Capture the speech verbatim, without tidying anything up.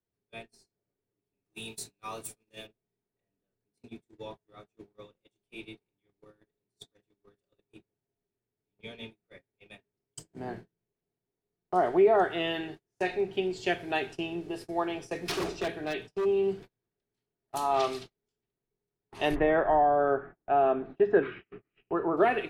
events. You can glean some knowledge from them and uh, continue to walk throughout your world educated in your word and spread your word to other people. In your name we pray. Amen. Amen. All right, we are in Second Kings chapter nineteen this morning. Second Kings chapter nineteen. Um, and there are um, just a, we're, we're glad,